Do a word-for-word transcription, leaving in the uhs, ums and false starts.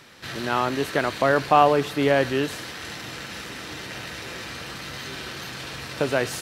And now I'm just going to fire polish the edges because I